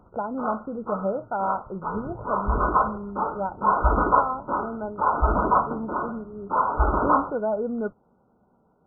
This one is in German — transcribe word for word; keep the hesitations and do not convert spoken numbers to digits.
kleine natürliche Helfer suchen, die ja in wenn man irgendwie oder eben eine